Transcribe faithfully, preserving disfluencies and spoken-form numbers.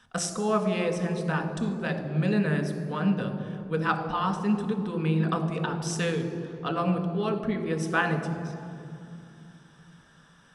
A score of years hence that too that milliners wonder will have passed into the domain of the absurd, along with all previous vanities.